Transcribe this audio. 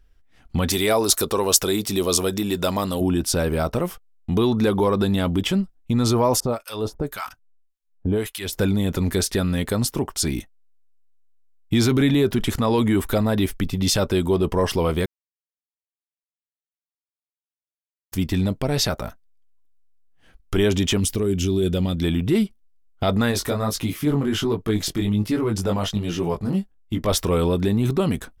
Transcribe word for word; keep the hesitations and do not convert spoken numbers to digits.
Материал, из которого строители возводили дома на улице Авиаторов, был для города необычен и назывался эл эс тэ ка – легкие стальные тонкостенные конструкции. Изобрели эту технологию в Канаде в пятидесятые годы прошлого века, действительно поросята. Прежде чем строить жилые дома для людей, одна из канадских фирм решила поэкспериментировать с домашними животными и построила для них домик.